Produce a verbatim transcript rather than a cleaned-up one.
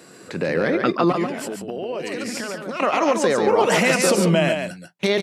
today, right? A, a lot of boys. It's gonna be kind of, I don't, I don't want to say a rough handsome men.